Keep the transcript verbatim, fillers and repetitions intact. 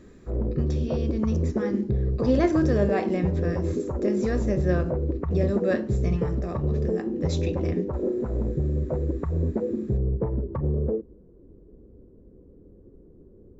Okay, the next one. Okay, let's go to the light lamp first. Does yours has a yellow bird standing on top of the, the street lamp?